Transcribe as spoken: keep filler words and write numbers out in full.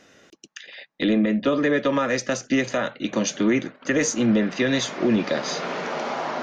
El inventor debe tomar estas pieza y construir tres invenciones únicas.